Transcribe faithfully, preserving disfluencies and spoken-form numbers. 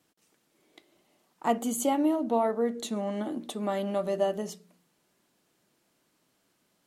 Add the Samuel Barber tune to my Novedades